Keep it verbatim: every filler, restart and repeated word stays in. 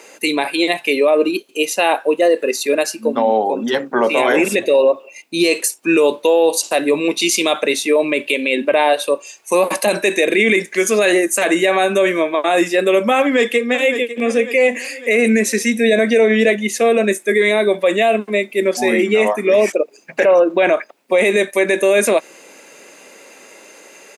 ¿Te imaginas que yo abrí esa olla de presión así como no, con, y explotó sin abrirle todo? Y explotó, salió muchísima presión, me quemé el brazo, fue bastante terrible, incluso salí, salí llamando a mi mamá diciéndole, mami, me quemé, que no sé qué, eh, necesito, ya no quiero vivir aquí solo, necesito que vengan a acompañarme, que no sé, Uy, y no, esto y lo otro. Pero bueno, pues después de todo eso...